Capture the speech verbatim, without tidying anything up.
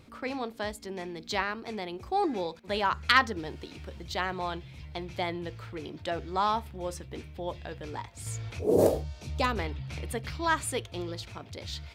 cream on first and then the jam, and then in Cornwall, they are adamant that you put the jam on and then the cream. Don't laugh, wars have been fought over less. Gammon. It's a classic English pub dish.